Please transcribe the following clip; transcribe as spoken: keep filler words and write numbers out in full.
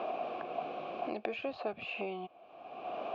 напиши сообщение